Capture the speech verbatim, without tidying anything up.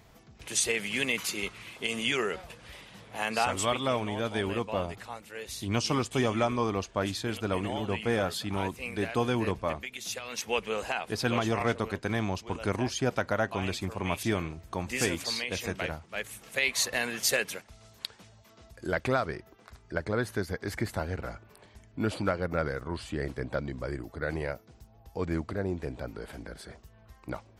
To save unity in Europe. Salvar la unidad de Europa. Y no solo estoy hablando de los países de la Unión Europea, sino de toda Europa. Es el mayor reto que tenemos, porque Rusia atacará con desinformación, con fakes, etcétera. La clave, la clave es que esta guerra no es una guerra de Rusia intentando invadir Ucrania o de Ucrania intentando defenderse. No.